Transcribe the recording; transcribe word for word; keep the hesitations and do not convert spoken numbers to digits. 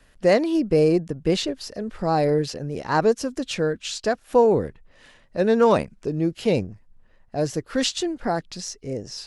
Then he bade the bishops and priors and the abbots of the church step forward and anoint the new king, as the Christian practice is.